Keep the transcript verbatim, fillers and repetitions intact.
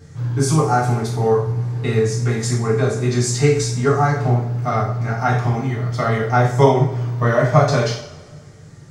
This is what iPhone X four is basically what it does. It just takes your iPhone, uh, not iPhone, your, sorry, your iPhone or your iPod Touch,